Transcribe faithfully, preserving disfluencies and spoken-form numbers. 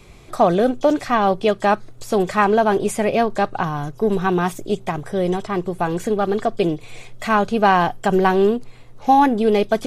ขอเริ่มต้นข่าวเกี่ยวกับสงครามระหว่างอิสราเอลกับอ่ากลุ่มฮามาสอีกตามเคยเนาะท่านผู้ฟังซึ่งว่ามันก็เป็นข่าวที่ว่ากําลังฮ้อนอยู่ในปัจจุ